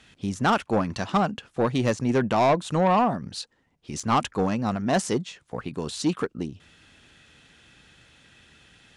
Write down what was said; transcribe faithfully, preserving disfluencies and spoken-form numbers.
He's not going to hunt, for he has neither dogs nor arms. He's not going on a message, for he goes secretly.